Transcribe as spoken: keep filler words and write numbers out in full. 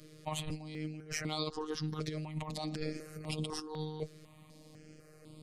vamos a ir muy, muy ilusionados porque es un partido muy importante. Nosotros lo